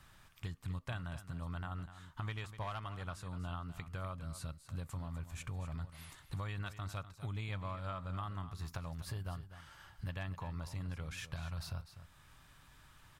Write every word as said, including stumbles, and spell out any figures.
lite mot den hästen då, men han, han ville ju spara Mandela Zon när han fick döden, så att det får man väl förstå då. Men det var ju nästan så att Olé var övermannen på sista långsidan när den kom med sin rush där, och så att